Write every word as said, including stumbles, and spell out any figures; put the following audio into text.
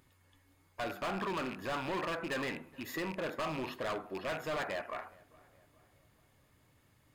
Es van romanitzar molt ràpidament i sempre es van mostrar oposats a la guerra.